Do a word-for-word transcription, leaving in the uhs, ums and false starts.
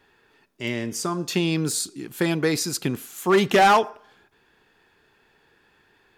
And some teams, fan bases can freak out.